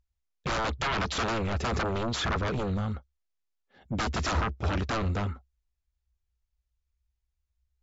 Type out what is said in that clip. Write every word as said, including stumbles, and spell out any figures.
Jag har dåligt så länge att jag inte minns hur det var innan. Bitit ihop och hållit andan.